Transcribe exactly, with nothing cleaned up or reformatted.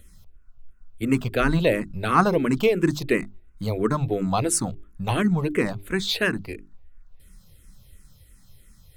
இன்னைக்கு காலையில நாலரை மணிக்கே எந்திரிச்சிட்டேன். என் உடம்பும் மனசும் நாள் முழுக்க ஃப்ரெஷ்ஷா இருக்கு.